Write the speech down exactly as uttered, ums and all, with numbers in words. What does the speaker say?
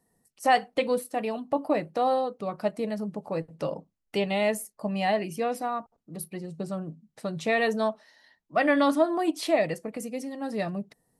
O sea, te gustaría un poco de todo, tú acá tienes un poco de todo. Tienes comida deliciosa, los precios pues son, son chéveres, ¿no? Bueno, no son muy chéveres porque sigue siendo una ciudad muy